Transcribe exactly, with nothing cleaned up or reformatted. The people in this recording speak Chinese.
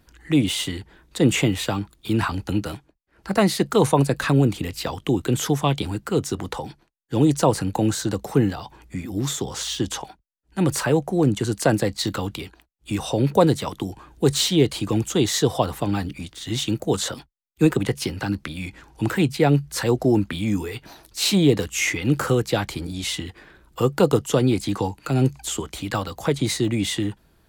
律师、证券商、银行等等。那但是各方在看问题的角度跟出发点会各自不同，容易造成公司的困扰与无所适从。那么财务顾问就是站在制高点，以宏观的角度为企业提供最适化的方案与执行过程。用一个比较简单的比喻，我们可以将财务顾问比喻为企业的全科家庭医师，而各个专业机构刚刚所提到的会计师、律师、